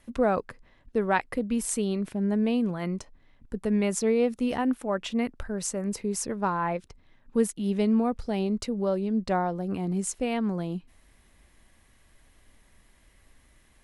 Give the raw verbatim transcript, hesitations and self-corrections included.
broke, the wreck could be seen from the mainland, but the misery of the unfortunate persons who survived was even more plain to William Darling and his family.